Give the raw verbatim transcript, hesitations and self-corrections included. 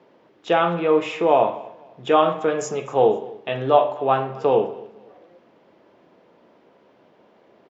Zhang Youshuo, John Fearns Nicoll and Loke Wan Tho.